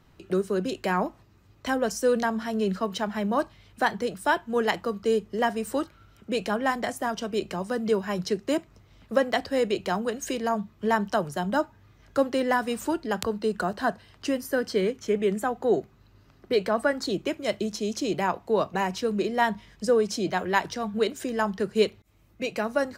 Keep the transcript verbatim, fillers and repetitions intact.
đối với bị cáo. Theo luật sư, năm hai nghìn không trăm hai mươi mốt, Vạn Thịnh Phát mua lại công ty Lavifood. Bị cáo Lan đã giao cho bị cáo Vân điều hành trực tiếp. Vân đã thuê bị cáo Nguyễn Phi Long làm tổng giám đốc. Công ty Lavifood là công ty có thật, chuyên sơ chế, chế biến rau củ. Bị cáo Vân chỉ tiếp nhận ý chí chỉ đạo của bà Trương Mỹ Lan rồi chỉ đạo lại cho Nguyễn Phi Long thực hiện. Bị cáo Vân